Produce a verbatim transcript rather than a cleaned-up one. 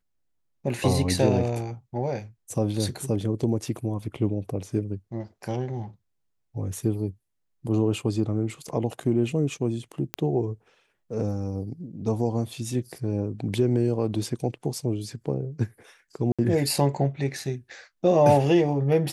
Bah, le Ah, physique, direct. ça, ouais, Ça vient, c'est que, ça vient automatiquement avec le mental, c'est vrai. ouais, carrément. Ouais, c'est vrai. Moi, j'aurais choisi la même chose. Alors que les gens, ils choisissent plutôt euh, euh, d'avoir un physique euh, bien meilleur de cinquante pour cent. Je sais pas comment il Ouais, ils est. sont complexés. Non, en vrai, euh, même